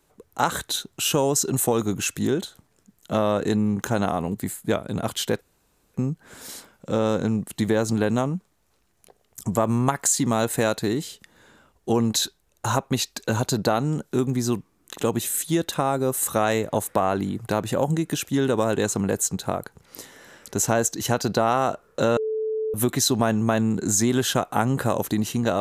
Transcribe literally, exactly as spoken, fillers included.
acht Shows in Folge gespielt. Äh, in, keine Ahnung, wie, ja, in acht Städten, äh, in diversen Ländern. War maximal fertig und hab mich, hatte dann irgendwie so, glaube ich, vier Tage frei auf Bali. Da habe ich auch einen Gig gespielt, aber halt erst am letzten Tag. Das heißt, ich hatte da äh, wirklich so mein, mein seelischer Anker, auf den ich hingearbeitet